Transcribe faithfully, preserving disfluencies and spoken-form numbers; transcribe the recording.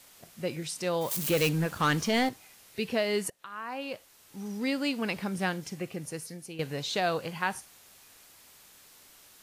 that you're still getting the content, because I really, when it comes down to the consistency of the show, it has